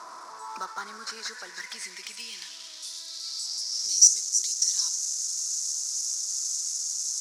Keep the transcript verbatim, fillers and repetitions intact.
बप्पा ने मुझे ये जो पल भर की जिंदगी दी है ना, मैं इसमें पूरी तरह